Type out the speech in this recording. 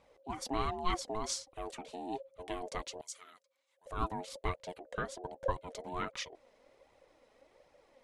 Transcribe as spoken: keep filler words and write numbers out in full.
Yes, ma'am, yes, miss, answered he, again touching his hat, with all the respect he could possibly put into the action.